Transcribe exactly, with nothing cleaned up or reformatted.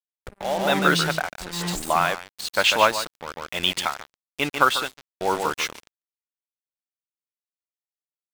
All members have access to live, specialized support anytime, in person or virtually.